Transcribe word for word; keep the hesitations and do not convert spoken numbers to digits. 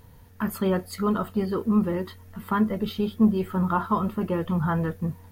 Als Reaktion auf diese Umwelt erfand er Geschichten, die von Rache und Vergeltung handelten.